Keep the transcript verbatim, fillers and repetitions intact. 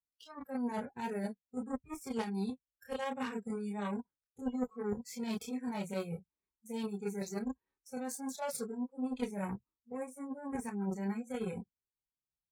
किंकन्नर आरो उडुपी जिल्लानि खोला बाहागोनि राव तुलुखौ सिनायथि होनाय जायो, जायनि गेजेरजों सरासनस्रा सुबुंफोरनि गेजेराव बयजोंबो मोजां मोनजानाय जायो।